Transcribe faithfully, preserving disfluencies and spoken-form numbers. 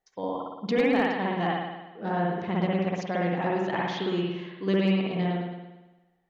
well, during that time that uh, the pandemic had started, I was actually living in a